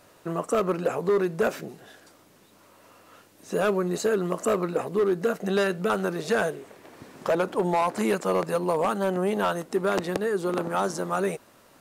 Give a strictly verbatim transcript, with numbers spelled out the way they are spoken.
المقابر لحضور الدفن، ذهاب النساء المقابر لحضور الدفن لا يتبعن الرجال. قالت أم عطية رضي الله عنها: نهينا عن اتباع الجنائز ولم يعزم عليه.